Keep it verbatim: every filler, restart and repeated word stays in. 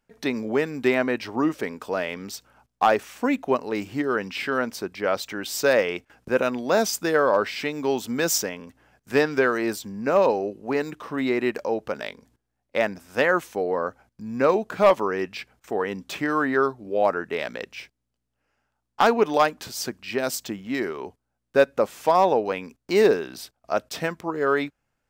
Wind damage roofing claims, I frequently hear insurance adjusters say that unless there are shingles missing, then there is no wind-created opening, and therefore no coverage for interior water damage. I would like to suggest to you that the following is a temporary